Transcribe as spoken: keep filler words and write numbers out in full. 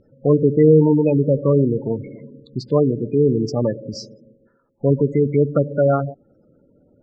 olgu teenimine mida toimugu, mis toimugu teenimisametis, olgu keegi õpetaja,